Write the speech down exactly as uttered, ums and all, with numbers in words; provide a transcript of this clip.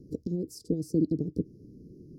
without stressing about the